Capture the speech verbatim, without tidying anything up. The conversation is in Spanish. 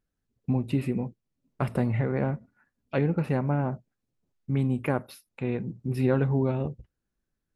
muchísimo. Hasta en G B A. Hay uno que se llama Minicaps, que ni siquiera lo he jugado,